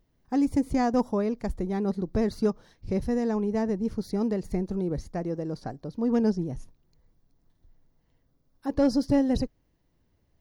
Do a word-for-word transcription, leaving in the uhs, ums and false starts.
Al licenciado Joel Castellanos Lupercio, jefe de la Unidad de Difusión del Centro Universitario de Los Altos. Muy buenos días. A todos ustedes les